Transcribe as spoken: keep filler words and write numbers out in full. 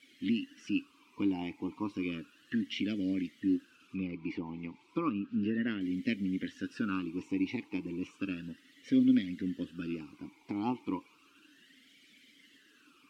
lì sì, quella è qualcosa che più ci lavori più ne hai bisogno, però in, in generale in termini prestazionali questa ricerca dell'estremo secondo me è anche un po' sbagliata. Tra l'altro